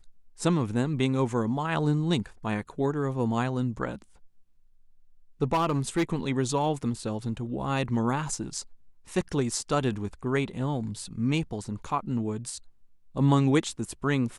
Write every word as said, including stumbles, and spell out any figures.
some of them being over a mile in length by a quarter of a mile in breadth. The bottoms frequently resolved themselves into wide morasses, thickly studded with great elms, maples, and cottonwoods, among which the spring